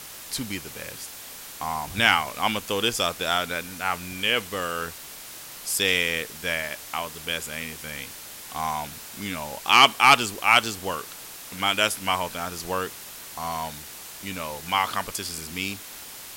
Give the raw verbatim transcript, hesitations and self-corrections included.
to be the best. Um, now, I'm going to throw this out there. I, I've never said that I was the best at anything. Um, you know, I I just I just work. My that's my whole thing. I just work. Um, you know, my competition is me.